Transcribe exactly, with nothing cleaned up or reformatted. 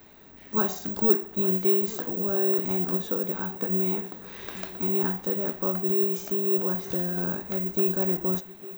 what's good in this world and also the aftermath, and then after that probably see what's the everything gonna go